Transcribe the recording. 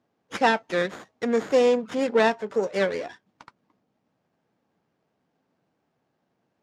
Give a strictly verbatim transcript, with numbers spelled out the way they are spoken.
chapters in the same geographical area.